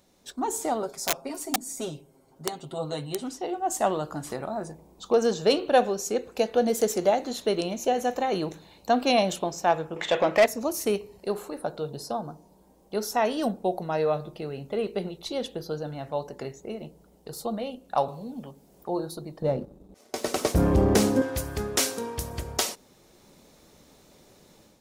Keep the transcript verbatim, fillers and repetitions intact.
Acho que uma célula que só pensa em si dentro do organismo seria uma célula cancerosa. As coisas vêm para você porque a tua necessidade de experiência as atraiu. Então quem é responsável pelo que te acontece? Você. Eu fui fator de soma? Eu saí um pouco maior do que eu entrei, permiti as pessoas à minha volta crescerem? Eu somei ao mundo ou eu subtraí?